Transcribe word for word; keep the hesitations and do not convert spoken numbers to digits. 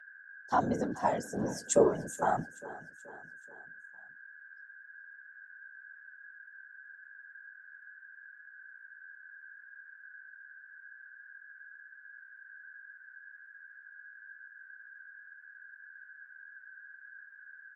Tam bizim tersimiz çoğu insan.